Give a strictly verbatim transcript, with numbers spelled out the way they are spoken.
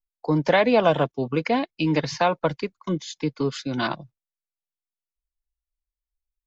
Contrari a la República, ingressà al Partit Constitucional.